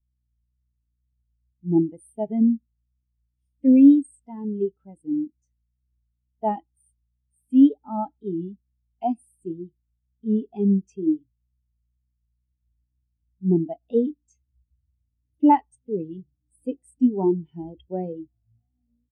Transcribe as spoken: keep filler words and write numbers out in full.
Number seven, three Stanley Crescent. That's C R E S C E N T. Number eight, flat three, sixty-one Herd Way.